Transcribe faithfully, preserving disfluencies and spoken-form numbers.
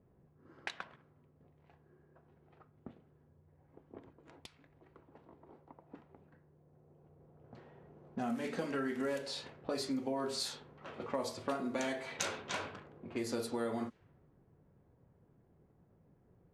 Now I may come to regret placing the boards across the front and back in case that's where I want